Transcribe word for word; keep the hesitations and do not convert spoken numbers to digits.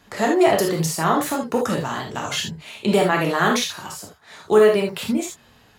Können wir also dem Sound von Buckelwalen lauschen, in der Magellanstraße oder dem Knistern